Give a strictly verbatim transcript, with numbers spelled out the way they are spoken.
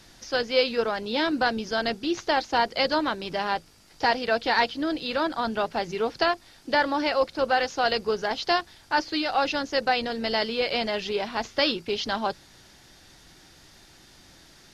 سازی یورانیم به میزان بیست درصد ادامه می‌دهد. طرحی را که اکنون ایران آن را پذیرفته، در ماه اکتبر سال گذشته از سوی آژانس بین المللی انرژی هسته‌ای پیشنهاد